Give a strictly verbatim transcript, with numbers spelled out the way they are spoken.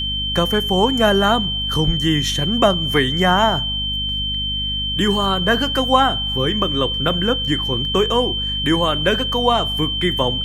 Cà phê phố Nha Lam không gì sánh bằng vị nha. Điều hòa Nagakawa với màng lọc năm lớp diệt khuẩn tối ưu. Điều hòa Nagakawa vượt kỳ vọng